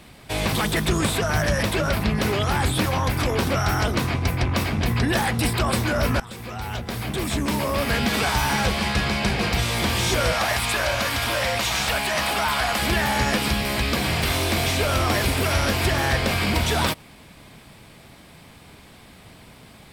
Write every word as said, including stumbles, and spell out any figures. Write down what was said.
Toi qui es tout seul est devenu le rassurant combat. La distance ne marche pas, toujours au même pas. Je reste une brique jetée par la fenêtre. J'aurais peut-être mon cœur